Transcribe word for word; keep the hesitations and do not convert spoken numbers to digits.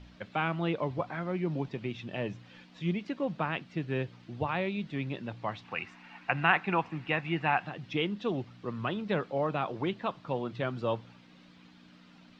your family, or whatever your motivation is. So you need to go back to the why are you doing it in the first place? And that can often give you that, that gentle reminder or that wake-up call in terms of,